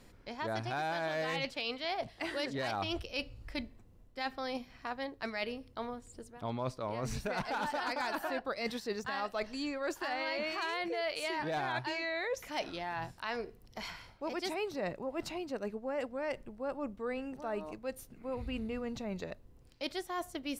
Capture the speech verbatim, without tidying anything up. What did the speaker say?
It has yeah, to take hey. a special guy to change it, which yeah. I think it could definitely happen. I'm ready. Almost as well. Almost, almost. Yeah, I got super interested just now. I was like, you were saying. Like, kind of, yeah. yeah. Two years. Cut, yeah. I'm. What would just, change it? What would change it? Like, what, what, what would bring? Well, like, what's what would be new and change it? It just has to be